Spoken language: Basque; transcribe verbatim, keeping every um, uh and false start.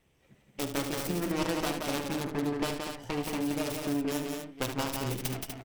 Eta testuinguru horretan erakutsiko luke zein zen nire eskubideen bermatzailea.